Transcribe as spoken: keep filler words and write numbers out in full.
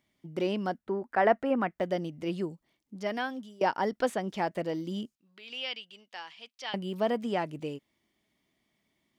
ದ್ರೆ ಮತ್ತು ಕಳಪೆ ಮಟ್ಟದ ನಿದ್ರೆಯು ಜನಾಂಗೀಯ ಅಲ್ಪಸಂಖ್ಯಾತರಲ್ಲಿ ಬಿಳಿಯರಿಗಿಂತ ಹೆಚ್ಚಾಗಿ ವರದಿಯಾಗಿದೆ.